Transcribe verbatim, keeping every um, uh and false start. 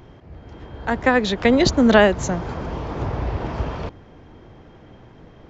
а как же конечно нравится